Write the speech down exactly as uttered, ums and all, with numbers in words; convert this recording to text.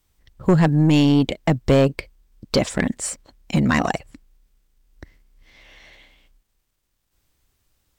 who have made a big difference in my life.